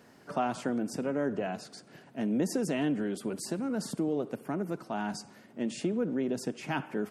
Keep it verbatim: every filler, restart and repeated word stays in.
classroom and sit at our desks, and Missus Andrews would sit on a stool at the front of the class, and she would read us a chapter